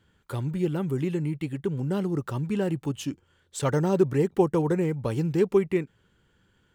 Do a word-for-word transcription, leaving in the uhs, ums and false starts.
கம்பியெல்லாம் வெளில நீட்டிகிட்டு முன்னால ஒரு கம்பி லாரி போச்சு, சடனா அது பிரேக் போட்ட உடனே பயந்தே போயிட்டேன்.